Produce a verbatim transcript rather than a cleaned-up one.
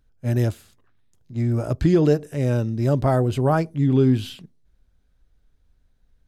And if you appealed it and the umpire was right, you lose